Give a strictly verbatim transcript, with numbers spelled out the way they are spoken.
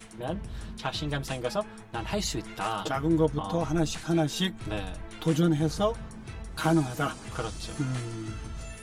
자신감 생겨서 난 할 수 있다. 작은 것부터 어. 하나씩 하나씩 네. 도전해서 가능하다. 그렇죠. 음.